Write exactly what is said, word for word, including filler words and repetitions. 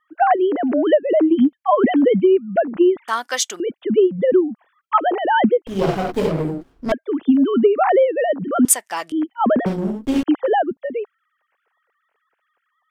ಸಮಕಾಲೀನ ಮೂಲಗಳಲ್ಲಿ ಔರಂಗಜೇಬ್ ಬಗ್ಗೆ ಸಾಕಷ್ಟು ಮೆಚ್ಚುಗೆ ಇದ್ದರೂ ಅವನ ರಾಜಕೀಯ ಹತ್ಯೆಗಳು ಮತ್ತು ಹಿಂದೂ ದೇವಾಲಯಗಳ ಧ್ವಂಸಕ್ಕಾಗಿ ಅವನನ್ನು ಟೀಕಿಸಲಾಗುತ್ತದೆ.